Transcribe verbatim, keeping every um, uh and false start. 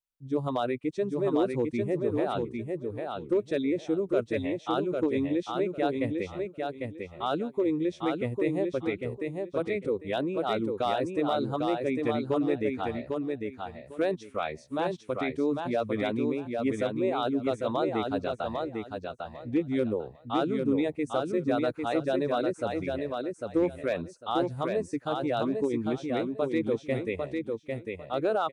जो हमारे किचन में हमारे होती है जो है होती है जो है आलू। तो चलिए शुरू करते हैं। आलू को इंग्लिश में क्या कहते हैं क्या कहते हैं आलू को इंग्लिश में कहते हैं पटेटो कहते हैं पटेटो यानी आलू का इस्तेमाल हमने कई तरीकों में देखा तरीकों में देखा है। फ्रेंच फ्राइज, मैश्ड पोटैटोज या बिरयानी में ये सब में आलू का कमाल देखा जाता है देखा जाता है। डिड यू नो आलू दुनिया के सबसे ज्यादा खाए जाने वाले सब्जी जाने वाले सब्जी। तो फ्रेंड्स आज हमने सीखा कि आलू को इंग्लिश में पोटैटो कहते हैं पोटैटो कहते हैं। अगर आप